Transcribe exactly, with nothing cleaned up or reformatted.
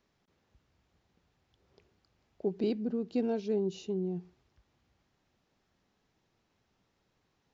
купи брюки на женщине